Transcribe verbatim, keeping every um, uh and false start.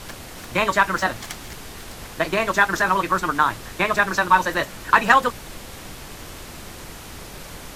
Daniel chapter number seven. Daniel chapter number seven, I'm going to look at verse number nine. Daniel chapter number seven, the Bible says this. I beheld till...